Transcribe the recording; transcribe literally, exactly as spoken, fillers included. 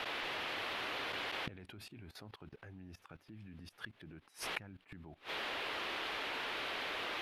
Elle est aussi le centre administratif du district de Tskhaltubo.